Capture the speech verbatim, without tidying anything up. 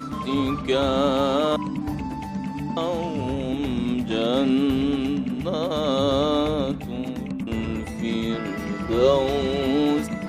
جنات الفردوس